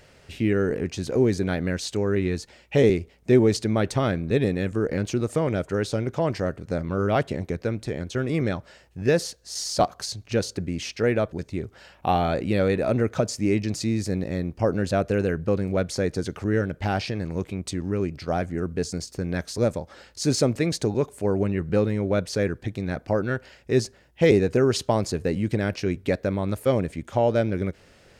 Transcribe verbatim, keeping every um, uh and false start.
here, which is always a nightmare story, is, hey, they wasted my time. They didn't ever answer the phone after I signed a contract with them, or I can't get them to answer an email. This sucks, just to be straight up with you. Uh, you know, it undercuts the agencies and, and partners out there that are building websites as a career and a passion and looking to really drive your business to the next level. So some things to look for when you're building a website or picking that partner is, hey, that they're responsive, that you can actually get them on the phone. If you call them, they're going to